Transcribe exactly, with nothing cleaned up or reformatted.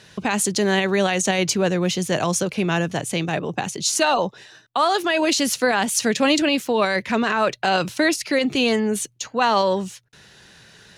passage, and then I realized I had two other wishes that also came out of that same Bible passage. So all of my wishes for us for twenty twenty-four come out of First Corinthians twelve,